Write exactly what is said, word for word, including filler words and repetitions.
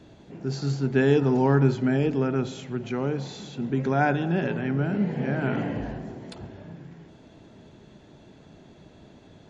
This is the day the Lord has made. Let us rejoice and be glad in it. Amen? Yeah.